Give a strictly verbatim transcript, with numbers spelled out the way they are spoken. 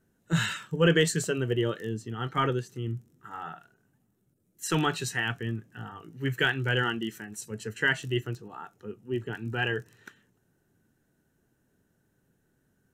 what I basically said in the video is, you know, I'm proud of this team. Uh, so much has happened. Uh, we've gotten better on defense, which I've trashed the defense a lot, but we've gotten better.